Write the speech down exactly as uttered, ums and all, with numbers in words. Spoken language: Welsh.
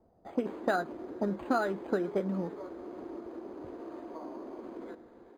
isod yn troi trwyddyn nhw.